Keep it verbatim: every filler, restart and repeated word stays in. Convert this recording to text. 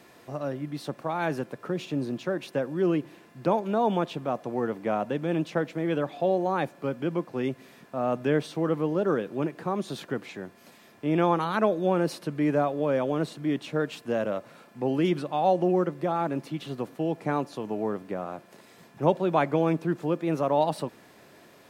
Uh, you'd be surprised at the Christians in church that really don't know much about the Word of God. They've been in church maybe their whole life, but biblically, uh, they're sort of illiterate when it comes to Scripture. You know, and I don't want us to be that way. I want us to be a church that uh, believes all the Word of God and teaches the full counsel of the Word of God. And hopefully by going through Philippians, I'd also